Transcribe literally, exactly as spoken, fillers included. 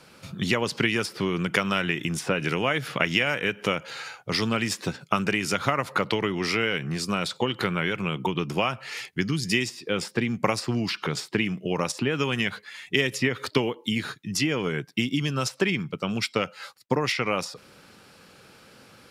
Я вас приветствую на канале Insider Life, а я — это журналист Андрей Захаров, который уже, не знаю сколько, наверное, года два, веду здесь стрим-прослушка, стрим о расследованиях и о тех, кто их делает. И именно стрим, потому что в прошлый раз